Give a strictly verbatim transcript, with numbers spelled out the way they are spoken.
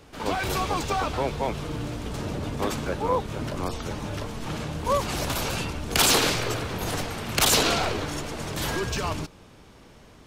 Kom, kom. Nostrad, nostrad, nostrad. Good job.